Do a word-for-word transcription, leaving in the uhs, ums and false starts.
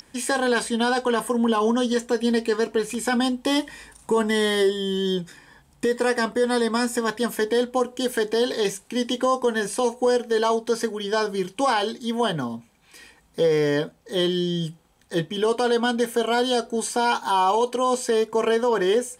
noticia relacionada con la Fórmula uno, y esta tiene que ver precisamente con el tetracampeón alemán Sebastián Vettel, porque Vettel es crítico con el software de la autoseguridad virtual. Y bueno, eh, el, el piloto alemán de Ferrari acusa a otros eh, corredores